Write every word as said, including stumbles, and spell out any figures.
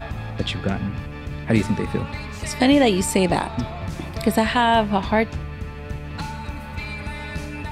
that you've gotten? How do you think they feel? It's funny that you say that, because I have a hard